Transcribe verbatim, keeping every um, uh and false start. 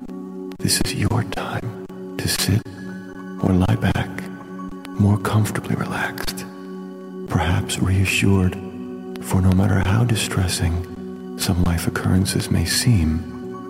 This is your time to sit or lie back, more comfortably relaxed, perhaps reassured, for no matter how distressing some life occurrences may seem,